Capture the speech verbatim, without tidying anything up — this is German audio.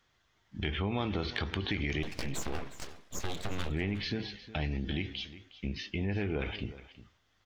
Bevor man das kaputte Gerät entsorgt, sollte man wenigstens einen Blick ins Innere werfen.